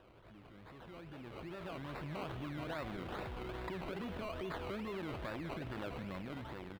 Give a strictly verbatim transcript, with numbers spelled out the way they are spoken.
Social de los ciudadanos más vulnerables. Costa Rica es uno de los países de Latinoamérica